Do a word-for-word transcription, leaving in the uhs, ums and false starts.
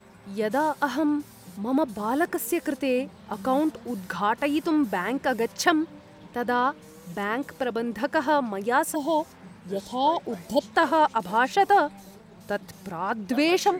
यदा अहं मम बालकस्य कृते अकौण्ट् उद्घाटयितुं ब्याङ्क् अगच्छम् तदा ब्याङ्क् प्रबन्धकः मया सह यथा उद्धतः अभाषत तत् प्राद्वेषम्।